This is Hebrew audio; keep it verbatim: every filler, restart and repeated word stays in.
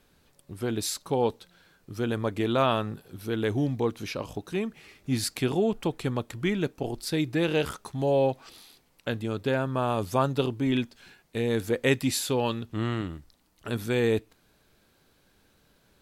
ולסקוט ולמגלן ולהומבולט ושאר חוקרים, הזכרו אותו כמקביל לפורצי דרך כמו, אני יודע מה, ונדרבילט ואדיסון mm. ו...